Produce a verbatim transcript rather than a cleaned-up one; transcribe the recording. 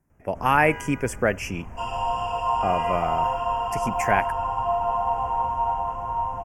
Well, I keep a spreadsheet of uh, to keep track